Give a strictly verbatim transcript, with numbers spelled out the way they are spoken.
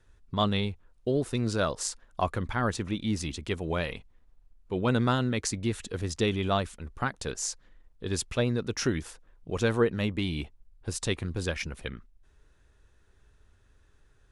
Money, all things else, are comparatively easy to give away. But when a man makes a gift of his daily life and practice, it is plain that the truth, whatever it may be, has taken possession of him.